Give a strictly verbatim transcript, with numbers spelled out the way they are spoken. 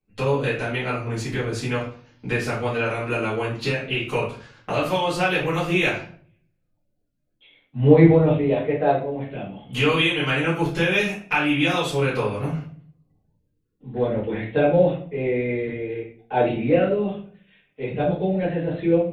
Do, eh, también a los municipios vecinos de San Juan de la Rambla, La Guancha y Cot. Adolfo González, buenos días. Muy buenos días, ¿qué tal? ¿Cómo estamos? Yo bien, me imagino que ustedes aliviados sobre todo, ¿no? Bueno, pues estamos eh, aliviados, estamos con una sensación